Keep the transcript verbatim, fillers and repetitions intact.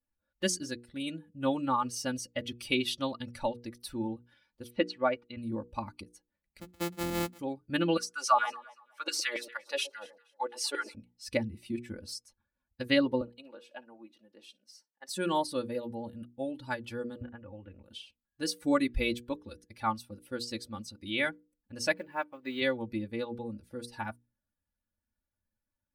This is a clean, no-nonsense educational and cultic tool that fits right in your pocket. Minimalist design for the serious practitioner or discerning Scandi futurist. Available in English and Norwegian editions, and soon also available in Old High German and Old English. This forty-page booklet accounts for the first six months of the year, and the second half of the year will be available in the first half